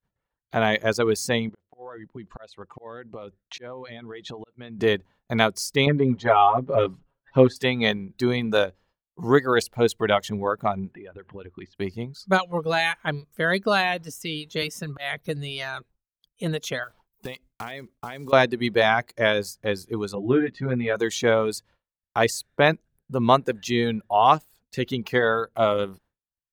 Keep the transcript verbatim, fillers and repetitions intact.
And I, as I was saying before we, we press record, both Joe and Rachel Lippman did an outstanding job of hosting and doing the rigorous post-production work on the other Politically Speakings. But we're glad. I'm very glad to see Jason back in the uh, in the chair. Thank, I'm I'm glad to be back. As as it was alluded to in the other shows, I spent the month of June off taking care of